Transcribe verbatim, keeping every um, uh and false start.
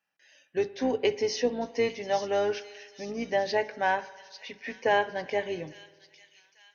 Le tout était surmonté d'une horloge munie d'un jacquemart, puis plus tard d'un carillon.